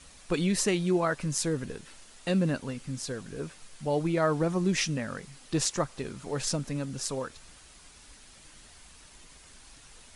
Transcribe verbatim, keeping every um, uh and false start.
But you say you are conservative, eminently conservative, while we are revolutionary, destructive, or something of the sort.